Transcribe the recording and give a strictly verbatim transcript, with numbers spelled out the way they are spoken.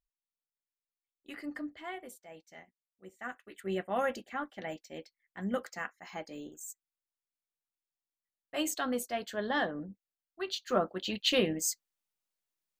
You can compare this data with that which we have already calculated and looked at for head ease. Based on this data alone, which drug would you choose?